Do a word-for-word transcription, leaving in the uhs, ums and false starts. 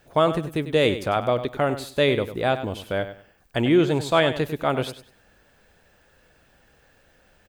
quantitative data about the current state of the atmosphere, and using scientific understanding